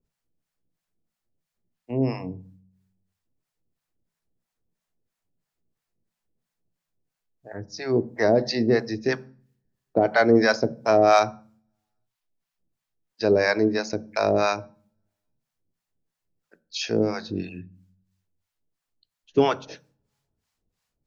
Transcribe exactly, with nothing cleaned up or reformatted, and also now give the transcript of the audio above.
हुँ। ऐसी वो क्या चीज़ है जिसे काटा नहीं जा सकता, जलाया नहीं जा सकता? अच्छा जी। सोंच।